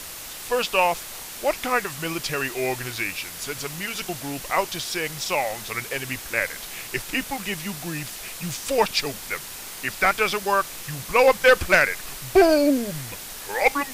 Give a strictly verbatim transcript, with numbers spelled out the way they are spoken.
First off, what kind of military organization sends a musical group out to sing songs on an enemy planet? If people give you grief, you force choke them. If that doesn't work, you blow up their planet. Boom! Problem